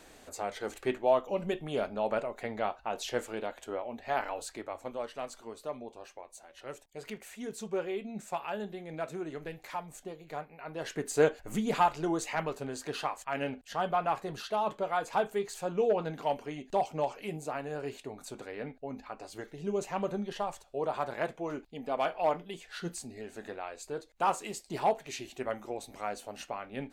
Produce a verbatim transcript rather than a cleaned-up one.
Zeitschrift Pitwalk und mit mir, Norbert Okenga, als Chefredakteur und Herausgeber von Deutschlands größter Motorsportzeitschrift. Es gibt viel zu bereden, vor allen Dingen natürlich um den Kampf der Giganten an der Spitze. Wie hat Lewis Hamilton es geschafft, einen scheinbar nach dem Start bereits halbwegs verlorenen Grand Prix doch noch in seine Richtung zu drehen? Und hat das wirklich Lewis Hamilton geschafft? Oder hat Red Bull ihm dabei ordentlich Schützenhilfe geleistet? Das ist die Hauptgeschichte beim Großen Preis von Spanien.